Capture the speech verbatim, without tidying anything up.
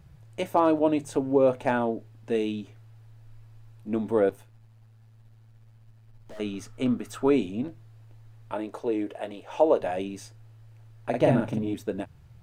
if I wanted to work out the number of days in between and include any holidays, again I can use the net